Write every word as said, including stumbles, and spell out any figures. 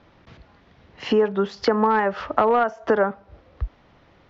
фердус тямаев аластера